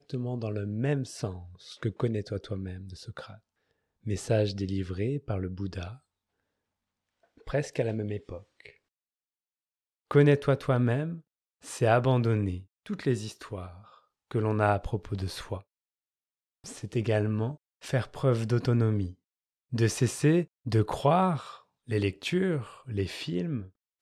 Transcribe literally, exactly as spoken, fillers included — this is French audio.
exactement dans le même sens que connais-toi toi-même de Socrate. Message délivré par le Bouddha, presque à la même époque. Connais-toi toi-même, c'est abandonner toutes les histoires que l'on a à propos de soi. C'est également faire preuve d'autonomie, de cesser de croire les lectures, les films,